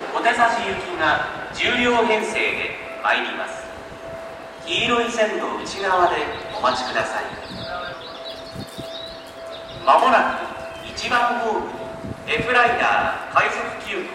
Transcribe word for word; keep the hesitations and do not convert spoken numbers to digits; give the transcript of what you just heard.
小手指行きがじゅう両編成で参ります。黄色い線の内側でお待ちください。まもなくいちばんホーム F ライダー快速急行